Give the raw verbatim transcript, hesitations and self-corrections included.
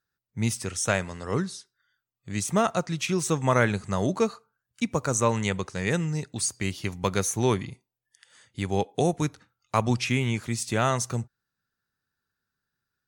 Мистер Саймон Роллс весьма отличился в моральных науках и показал необыкновенные успехи в богословии. Его опыт об учении христианском